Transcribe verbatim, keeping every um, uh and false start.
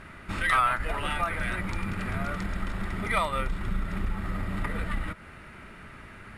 Alright. Look at all those.